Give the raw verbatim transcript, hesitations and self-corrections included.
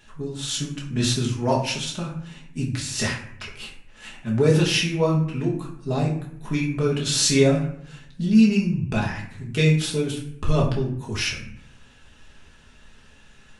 It will suit Missus Rochester exactly. And whether she won't look like Queen Boadicea, leaning back against those purple cushions.